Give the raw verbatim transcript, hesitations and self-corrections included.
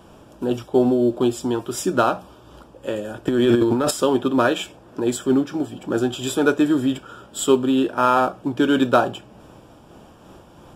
né, de como o conhecimento se dá, é, a teoria da iluminação e tudo mais, né, isso foi no último vídeo, mas antes disso ainda teve o vídeo sobre a interioridade.